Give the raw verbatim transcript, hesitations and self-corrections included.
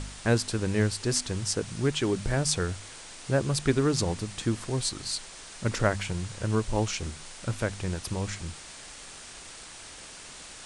As to the nearest distance at which it would pass her, that must be the result of two forces, attraction and repulsion, affecting its motion.